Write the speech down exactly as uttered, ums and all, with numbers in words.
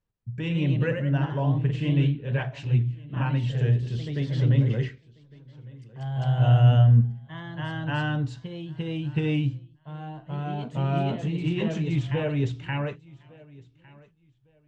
being in Britain that long, Pacini had actually managed to, to speak some English. Um, and he, he, he, uh, he, he introduced various characters.